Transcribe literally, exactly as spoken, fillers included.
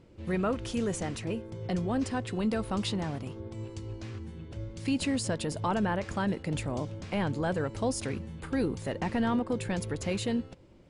remote keyless entry, and one-touch window functionality. Features such as automatic climate control and leather upholstery prove that economical transportation